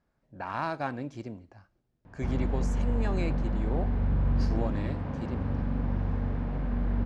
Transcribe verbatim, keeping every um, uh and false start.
나아가는 길입니다. 그 길이 곧 생명의 길이요 구원의 길입니다.